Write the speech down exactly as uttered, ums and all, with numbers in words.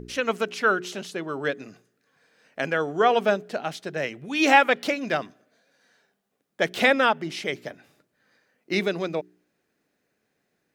of the church since they were written. And they're relevant to us today. We have a kingdom that cannot be shaken, even when the